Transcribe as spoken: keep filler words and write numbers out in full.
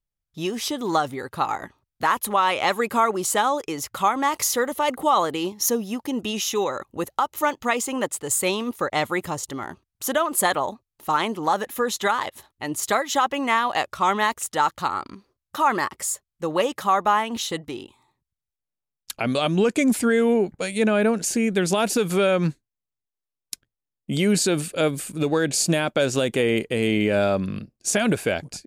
You should love your car. That's why every car we sell is CarMax certified quality, so you can be sure with upfront pricing that's the same for every customer. So don't settle. Find love at first drive and start shopping now at CarMax dot com. CarMax, the way car buying should be. I'm I'm looking through, but you know, I don't see. There's lots of um, use of, of the word snap as like a a um, sound effect